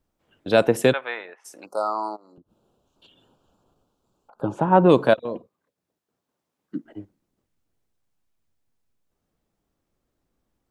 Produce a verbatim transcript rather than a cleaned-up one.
Já é a terceira vez. Então, cansado, quero.